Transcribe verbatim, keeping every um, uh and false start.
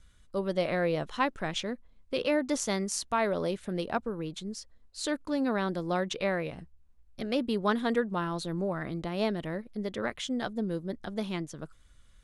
Over the area of high pressure, the air descends spirally from the upper regions, circling around a large area. It may be one hundred miles or more in diameter in the direction of the movement of the hands of a